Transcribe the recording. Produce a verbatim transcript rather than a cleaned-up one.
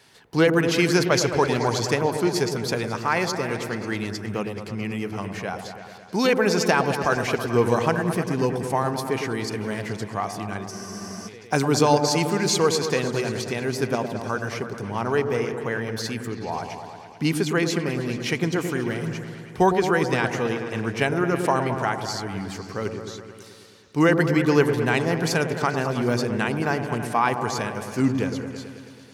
Blue Apron achieves this by supporting a more sustainable food system, setting the highest standards for ingredients and building a community of home chefs. Blue Apron has established partnerships with over one hundred fifty local farms, fisheries, and ranchers across the United States. As a result, seafood is sourced sustainably under standards developed in partnership with the Monterey Bay Aquarium Seafood Lodge. Beef is raised humanely, chickens are free-range, pork is raised naturally, and regenerative farming practices are used for produce. Blue Apron can be delivered to ninety-nine percent of the continental U S and ninety-nine point five percent of food deserts.